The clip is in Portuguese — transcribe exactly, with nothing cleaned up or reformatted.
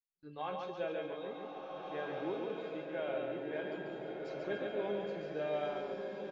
do norte da Alemanha, que é Hamburgo, que fica ali perto, cinquenta quilômetros da